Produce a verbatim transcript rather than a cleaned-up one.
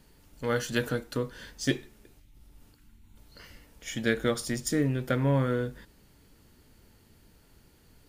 Ouais, je suis d'accord avec toi. C'est, je suis d'accord. C'est, tu sais, notamment, euh,